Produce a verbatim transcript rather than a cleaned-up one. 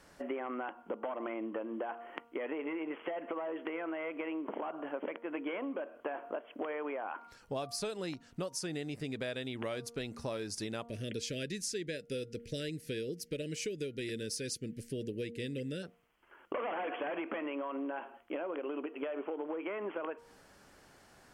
down the, the bottom end, and uh, yeah, it, it is sad for those down there getting flood affected again, but uh, that's where we are. Well, I've certainly not seen anything about any roads being closed in Upper Hunter Shire. I did see about the, the playing fields, but I'm sure there'll be an assessment before the weekend on that. Look, I hope so, depending on, uh, you know, we've got a little bit to go before the weekend, so let's